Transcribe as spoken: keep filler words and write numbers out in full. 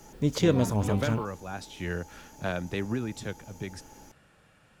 นี่เชื่อมมา สองสาม ครั้ง